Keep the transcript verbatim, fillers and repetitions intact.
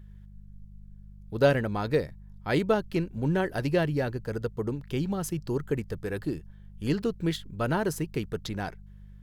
உதாரணமாக, ஐபாக்கின் முன்னாள் அதிகாரியாக கருதப்படும் கெய்மாஸை தோற்கடித்த பிறகு இல்துத்மிஷ் பனாரஸைக் கைப்பற்றினார்.